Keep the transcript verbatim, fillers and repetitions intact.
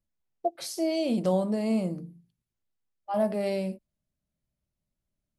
혹시 너는 만약에